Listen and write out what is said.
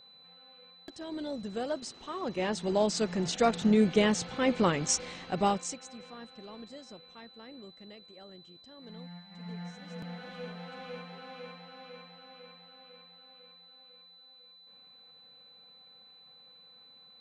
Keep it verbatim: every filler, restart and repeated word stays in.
The terminal develops Powergas will also construct new gas pipelines. About sixty-five kilometers of pipeline will connect the L N G terminal to the existing...